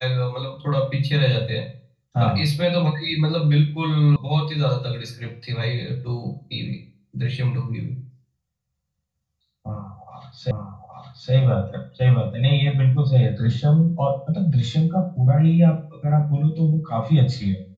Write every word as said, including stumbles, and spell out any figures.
मतलब थोड़ा पीछे रह जाते हैं। पर हाँ। इसमें तो भाई मतलब बिल्कुल बहुत ही ज्यादा तगड़ी स्क्रिप्ट थी भाई, टू की भी, दृश्यम टू की भी। हाँ सही, सही बात है, सही बात है। नहीं ये बिल्कुल सही है। दृश्यम और मतलब दृश्यम का पूरा ही आप अगर आप बोलो तो वो काफी अच्छी है।